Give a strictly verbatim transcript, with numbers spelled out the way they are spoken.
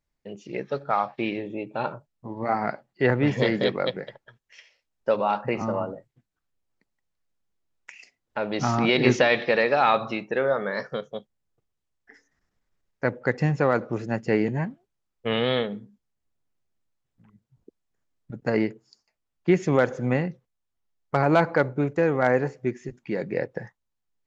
ये तो काफी इजी था। वाह, यह भी सही जवाब है। तो अब आखिरी सवाल हाँ। है। अब इस हाँ, ये एक डिसाइड करेगा आप जीत रहे हो या मैं। तब कठिन सवाल पूछना चाहिए ना। हम्म। बताइए, किस वर्ष में पहला कंप्यूटर वायरस विकसित किया गया था?